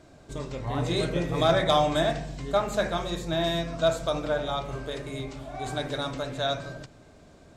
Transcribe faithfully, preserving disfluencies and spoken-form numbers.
हाँ जी, हमारे गांव में कम से कम इसने दस पंद्रह लाख रुपए की इसने ग्राम पंचायत